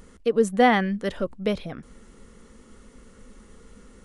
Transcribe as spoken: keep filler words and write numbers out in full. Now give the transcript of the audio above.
It was then that Hook bit him.